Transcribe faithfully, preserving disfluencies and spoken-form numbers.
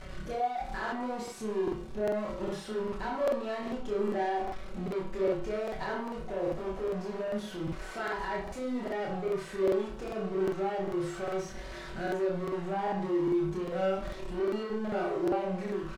Ke amu si po usul amu nyani kenda bekleke amu ko crocodile fa atinda befleike boulevard de France, le boulevard de Mitterrand, le Wadri.